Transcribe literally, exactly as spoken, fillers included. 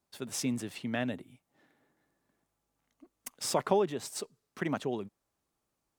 for the sins of humanity. Psychologists pretty much all agree